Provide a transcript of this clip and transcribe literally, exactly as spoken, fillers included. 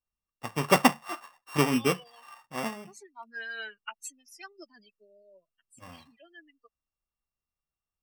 바꿀까? 그런데? 어, 아, 사실 나는 아침에 수영도 다니고 아침에 어. 일어나는 것